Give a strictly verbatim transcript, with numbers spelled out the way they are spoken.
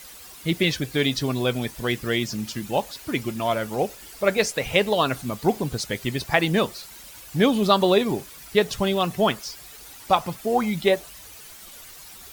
He finished with thirty-two and eleven with three threes and two blocks. Pretty good night overall. But I guess the headliner from a Brooklyn perspective is Patty Mills. Mills was unbelievable. He had twenty-one points. But before you get